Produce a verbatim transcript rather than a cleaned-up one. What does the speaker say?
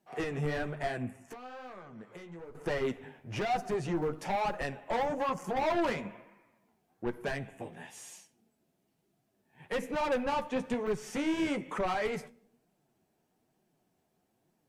in him and firm in your faith, just as you were taught, and overflowing with thankfulness. It's not enough just to receive Christ.